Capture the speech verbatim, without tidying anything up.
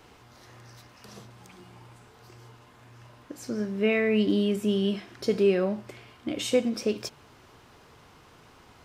This was very easy to do, and it shouldn't take too